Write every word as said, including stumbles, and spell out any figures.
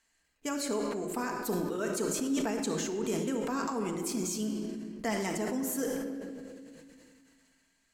要求补发总额九千一百九十五点六八澳元的欠薪，但两家公司